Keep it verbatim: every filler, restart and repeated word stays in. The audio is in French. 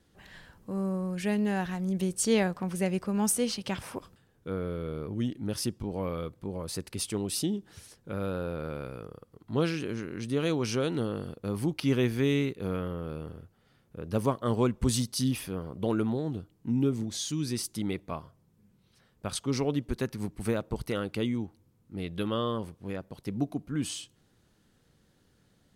au jeune Rami Bettier quand vous avez commencé chez Carrefour ? euh, Oui, merci pour, pour cette question aussi. Euh, moi, je, je, je dirais aux jeunes, euh, vous qui rêvez euh, d'avoir un rôle positif dans le monde, ne vous sous-estimez pas. Parce qu'aujourd'hui, peut-être vous pouvez apporter un caillou, mais demain, vous pouvez apporter beaucoup plus.